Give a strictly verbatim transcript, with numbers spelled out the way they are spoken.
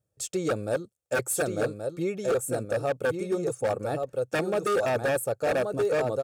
H T M L, X M L, P D F ನಂತಹ ಪ್ರತಿಯೊಂದು format ತಮ್ಮದೇ ಆದ ಸಕಾರಾತ್ಮಕ